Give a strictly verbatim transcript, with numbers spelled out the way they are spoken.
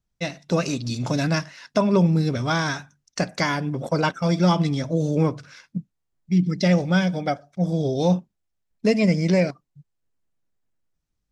เนี่ยตัวเอกหญิงคนนั้นนะต้องลงมือแบบว่าจัดการแบบคนรักเขาอีกรอบหนึ่งเนี่ยโอ้โหแบบบีบหัวใจผมมากผมแบบโอ้โหเล่นกันอย่างนี้เลยเหรอ